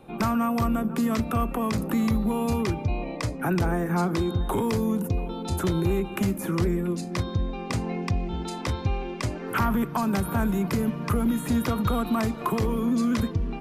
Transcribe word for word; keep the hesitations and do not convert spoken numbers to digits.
Now I wanna be on top of the world, and I have a code to make it real. Having understand the game, promises of God, my code.